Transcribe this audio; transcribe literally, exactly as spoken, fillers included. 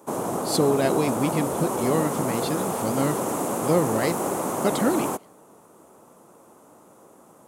so that way we can put your information in front of the right attorney.